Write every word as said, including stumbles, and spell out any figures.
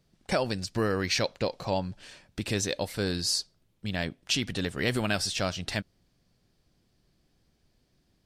kelvins brewery shop dot com because it offers, you know, cheaper delivery. Everyone else is charging ten